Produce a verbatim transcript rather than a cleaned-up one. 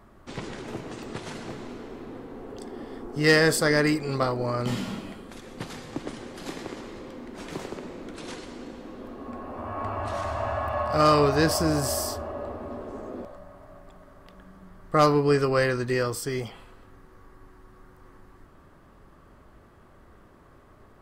Yes, I got eaten by one. Oh, this is probably the way to the D L C.